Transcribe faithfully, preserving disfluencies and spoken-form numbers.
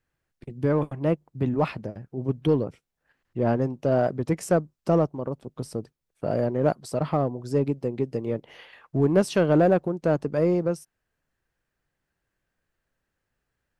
بيتباعوا هناك بالواحدة وبالدولار. يعني انت بتكسب ثلاث مرات في القصة دي. فيعني لا بصراحة مجزية جدا جدا يعني. والناس شغالة لك وانت هتبقى ايه بس.